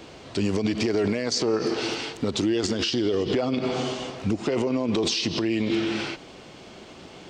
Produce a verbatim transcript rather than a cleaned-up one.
të një vendi tjetër nesër në tryezën e Këshillit Evropian nuk e vënon dot Shqipërinë